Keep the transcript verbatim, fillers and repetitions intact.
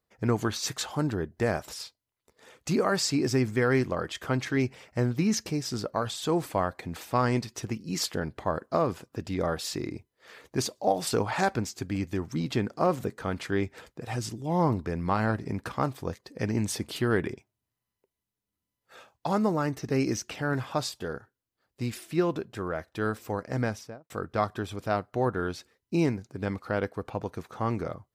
and over six hundred deaths. D R C is a very large country, and these cases are so far confined to the eastern part of the D R C. This also happens to be the region of the country that has long been mired in conflict and insecurity. On the line today is Karen Huster, the field director for M S F, for Doctors Without Borders, in the Democratic Republic of Congo.